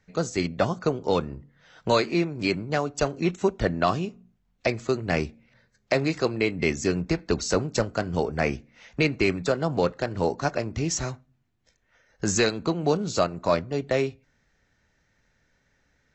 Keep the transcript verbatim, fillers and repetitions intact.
có gì đó không ổn. Ngồi im nhìn nhau trong ít phút thần nói: anh Phương này, em nghĩ không nên để Dương tiếp tục sống trong căn hộ này, nên tìm cho nó một căn hộ khác, anh thấy sao? Dương cũng muốn dọn khỏi nơi đây,